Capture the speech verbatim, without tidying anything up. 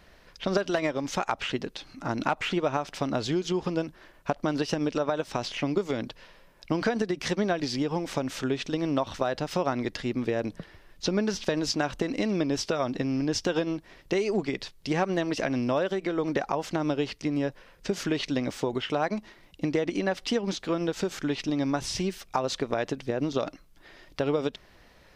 schon seit längerem verabschiedet. An Abschiebehaft von Asylsuchenden hat man sich ja mittlerweile fast schon gewöhnt. Nun könnte die Kriminalisierung von Flüchtlingen noch weiter vorangetrieben werden. Zumindest wenn es nach den Innenminister und Innenministerinnen der E U geht. Die haben nämlich eine Neuregelung der Aufnahmerichtlinie für Flüchtlinge vorgeschlagen, in der die Inhaftierungsgründe für Flüchtlinge massiv ausgeweitet werden sollen. Darüber wird